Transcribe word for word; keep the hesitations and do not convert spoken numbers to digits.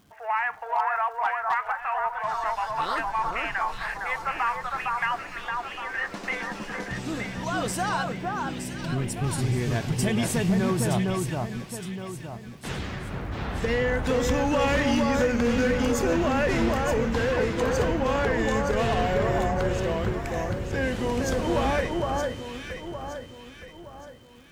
Blows up! You weren't supposed to hear that. Pretend he said nose up. There goes Hawaii, there goes Hawaii, there goes Hawaii, there goes Hawaii.